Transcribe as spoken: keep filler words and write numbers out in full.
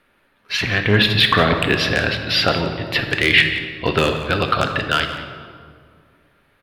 Sanders described this as subtle intimidation, although Vellacott denied it.